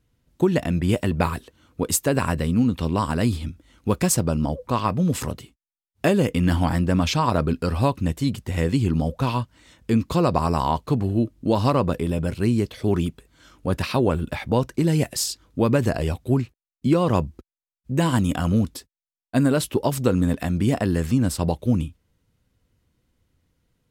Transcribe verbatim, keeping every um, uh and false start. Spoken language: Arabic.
كل أنبياء البعل واستدعى دينونة الله عليهم وكسب الموقعة بمفرده. ألا إنه عندما شعر بالإرهاق نتيجة هذه الموقعة انقلب على عاقبه وهرب إلى برية حوريب، وتحول الإحباط إلى يأس وبدأ يقول: يا رب دعني أموت، أنا لست أفضل من الأنبياء الذين سبقوني.